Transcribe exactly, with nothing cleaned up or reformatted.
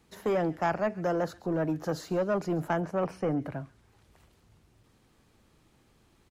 feien càrrec de l'escolarització dels infants del centre.